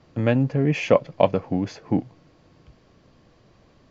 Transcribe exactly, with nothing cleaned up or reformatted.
A mandatory shot of the Who's Who.